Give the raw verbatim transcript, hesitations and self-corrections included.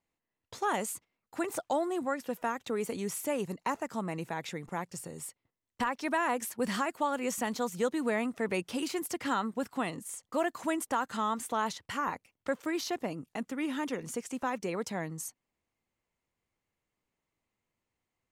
Plus, Quince only works with factories that use safe and ethical manufacturing practices. Pack your bags with high-quality essentials you'll be wearing for vacations to come with Quince. Go to quince.com slash pack for free shipping and three sixty-five day returns.